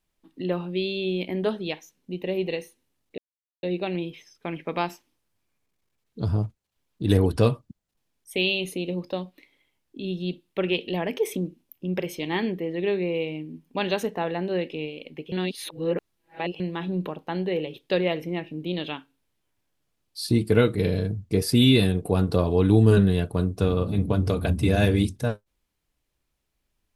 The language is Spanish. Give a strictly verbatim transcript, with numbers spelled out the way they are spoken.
Los vi en dos días, vi tres y tres. Los vi con mis, con mis papás. Ajá. ¿Y les gustó? Sí, sí, les gustó. Y porque la verdad que es im- impresionante. Yo creo que, bueno, ya se está hablando de que, de que no hizo el más importante de la historia del cine argentino ya. Sí, creo que, que sí, en cuanto a volumen y a cuanto, en cuanto a cantidad de vistas.